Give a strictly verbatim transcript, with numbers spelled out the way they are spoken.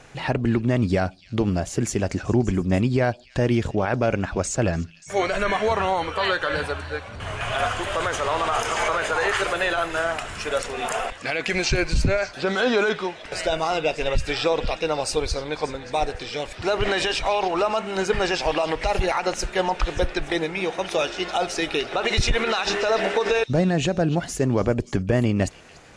الحرب اللبنانية ضمن سلسلة الحروب اللبنانية تاريخ وعبر نحو السلام. نحن محورنا هون بنطلق عليه إذا بدك. خطوط تماثل هون مع خطوط تماثل آخر ما نيل عنا شراء سوري. نحن كيف نشاهد السلاح؟ جمعية ليكم. السلاح معنا بيعطينا بس تجار بتعطينا مصوري صار ناخذ من بعض التجار. لا بدنا جيش حر ولا ما نزلنا جيش حر لأنه بتعرفي عدد سكان منطقة باب التبانة مية وخمسة وعشرين ألف ساكن. ما بيجي تشيلي منا عشرة آلاف مقدر. بين جبل محسن وباب التبانة